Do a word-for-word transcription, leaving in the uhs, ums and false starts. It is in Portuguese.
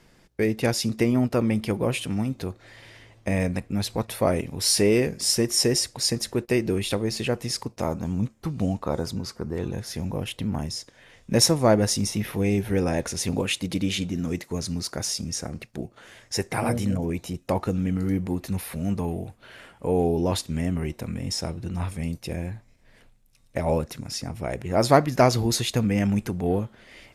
Feito, e assim, tem um também que eu gosto muito, é, na- no Spotify, o C, C C cento e cinquenta e dois, talvez você já tenha escutado, é muito bom, cara, as músicas dele, assim, eu gosto demais. Nessa vibe, assim, synthwave, relax, assim, eu gosto de dirigir de noite com as músicas assim, sabe? Tipo, você tá lá de Uhum. noite, toca no Memory Boot no fundo, ou, ou Lost Memory também, sabe? Do Narvente, é, é ótimo, assim, a vibe. As vibes das russas também é muito boa.